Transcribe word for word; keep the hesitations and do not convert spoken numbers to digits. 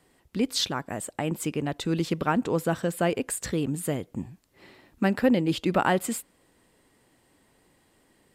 Blitzschlag als einzige natürliche Brandursache sei extrem selten. Man könne nicht überall Zisternen